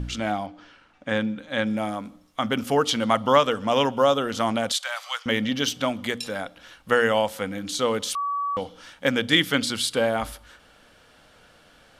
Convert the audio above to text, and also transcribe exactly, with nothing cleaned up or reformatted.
now. And, and um, I've been fortunate. My brother, my little brother is on that staff with me, and you just don't get that very often. And so it's special. And the defensive staff,